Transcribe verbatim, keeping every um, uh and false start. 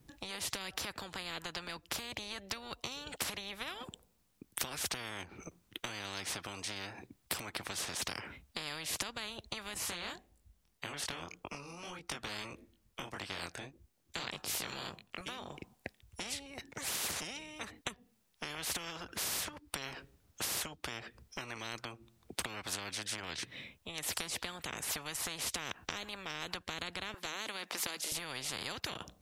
E eu estou aqui acompanhada do meu querido e incrível Foster. Oi, Alexia, bom dia. Como é que você está? Eu estou bem. E você? Eu estou muito bem. Obrigada. Ótimo. Bom. E, e eu estou super, super animado pro episódio de hoje. Isso que eu ia te perguntar, se você está animado para gravar o episódio de hoje. Eu tô.